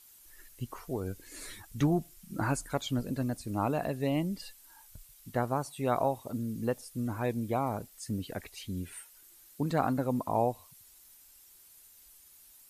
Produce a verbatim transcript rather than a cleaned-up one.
Wie cool. Du hast gerade schon das Internationale erwähnt. Da warst du ja auch im letzten halben Jahr ziemlich aktiv. Unter anderem auch